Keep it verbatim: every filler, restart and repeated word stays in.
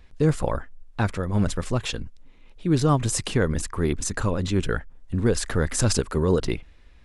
Therefore, after a moment's reflection, he resolved to secure Miss Greeb as a coadjutor and risk her excessive garrulity.